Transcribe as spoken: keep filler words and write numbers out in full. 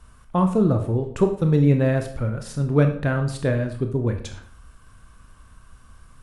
Arthur Lovell took the millionaire's purse and went downstairs with the waiter.